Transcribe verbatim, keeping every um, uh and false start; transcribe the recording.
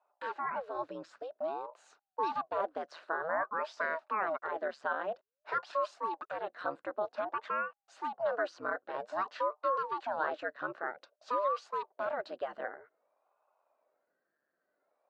Ever-evolving sleep mats. Need a bed that's firmer or softer on either side? Helps you sleep at a comfortable temperature? Sleep Number smart beds let you individualize your comfort, so you sleep better together.